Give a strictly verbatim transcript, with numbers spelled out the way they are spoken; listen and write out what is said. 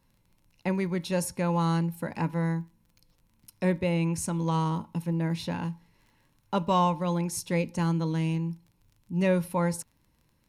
and we would just go on forever, obeying some law of inertia, a ball rolling straight down the lane, no force